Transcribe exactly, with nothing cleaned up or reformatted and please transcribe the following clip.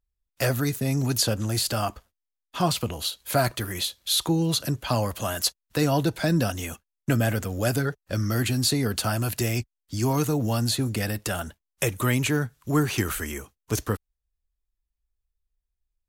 everything would suddenly stop. Hospitals, factories, schools, and power plants, they all depend on you. No matter the weather, emergency, or time of day, you're the ones who get it done. At Grainger, we're here for you with